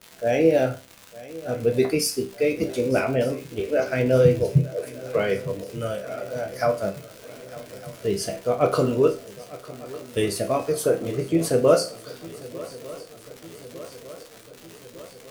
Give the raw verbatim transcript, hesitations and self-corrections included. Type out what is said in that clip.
cái uh, cái uh, bởi vì cái cái cái triển lãm này nó diễn ra hai nơi, một ở Prague và một nơi ở uh, Calton, thì sẽ có ở Collingwood, thì sẽ có cái những cái chuyến xe bus